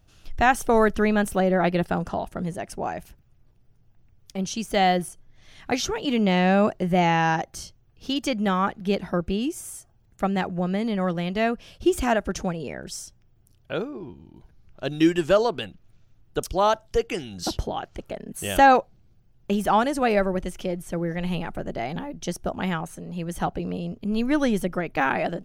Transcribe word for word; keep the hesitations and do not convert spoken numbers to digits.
Fast forward three months later, I get a phone call from his ex-wife. And she says, I just want you to know that he did not get herpes from that woman in Orlando. He's had it for twenty years. Oh, a new development. The plot thickens. The plot thickens. Yeah. So he's on his way over with his kids, so we were going to hang out for the day. And I just built my house, and he was helping me. And he really is a great guy, other